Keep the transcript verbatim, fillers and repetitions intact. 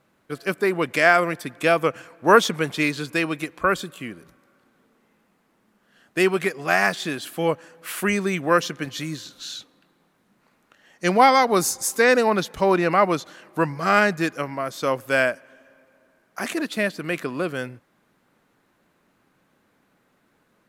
Because if they were gathering together, worshiping Jesus, they would get persecuted. They would get lashes for freely worshiping Jesus. And while I was standing on this podium, I was reminded of myself that I get a chance to make a living